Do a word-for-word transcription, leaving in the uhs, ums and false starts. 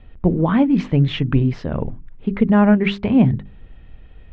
But why these things should be so, he could not understand.